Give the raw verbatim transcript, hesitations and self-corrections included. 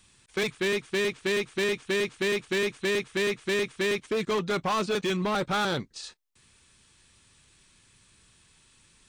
Fake, fake, fake, fake, fake, fake, fake, fake, fake, fake, fake, fake, fake, deposit in my pants.